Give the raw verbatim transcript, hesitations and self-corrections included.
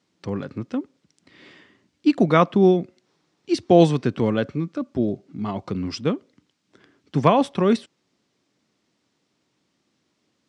тоалетната. И когато използвате тоалетната по малка нужда, това устройство